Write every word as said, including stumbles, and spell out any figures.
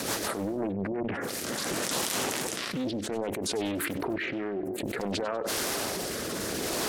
a really good, easy thing I could say, if you push here, it comes out.